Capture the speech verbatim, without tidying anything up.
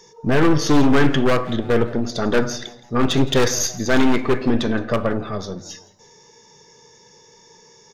Merrill soon went to work developing standards, launching tests, designing equipment, and uncovering hazards.